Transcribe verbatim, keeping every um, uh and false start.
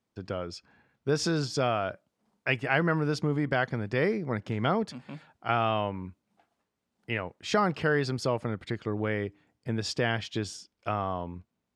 It does. This is, uh, I, I remember this movie back in the day when it came out. Mm-hmm. Um, you know, Sean carries himself in a particular way, and the stash just, um,